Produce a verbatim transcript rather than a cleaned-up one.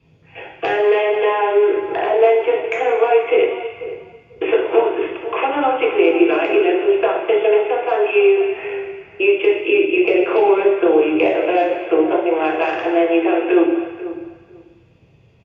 and then um, and then just kind of write it sort of chronologically, if you like, you know, from start to finish. I mean, sometimes you you just you, you get a chorus or you get a verse or something like that, and then you kind of build